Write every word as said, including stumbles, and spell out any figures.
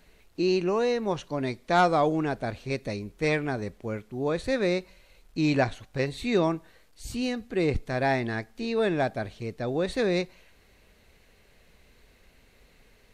y lo hemos conectado a una tarjeta interna de puerto U S B y la suspensión siempre estará en activo en la tarjeta U S B